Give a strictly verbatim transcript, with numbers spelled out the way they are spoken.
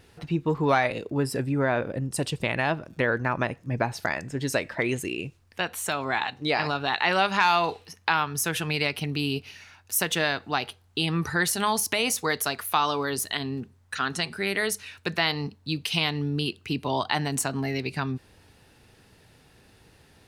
The people who I was a viewer of and such a fan of, they're now my, my best friends, which is like crazy. That's so rad. Yeah. I love that. I love how um, social media can be such a like impersonal space where it's like followers and content creators, but then you can meet people and then suddenly they become